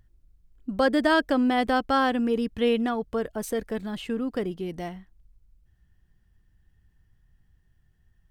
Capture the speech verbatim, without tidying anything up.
बधदा कम्मै दा भार मेरी प्रेरणा उप्पर असर करना शुरू करी गेदा ऐ।